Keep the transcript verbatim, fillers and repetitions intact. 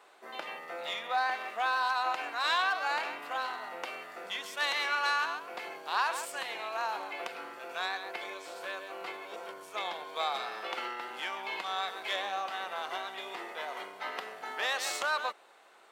You act proud and I like proud. You sing loud, I sing loud. Tonight we're setting the woods on fire. You're my gal and I'm your fella. Best supper.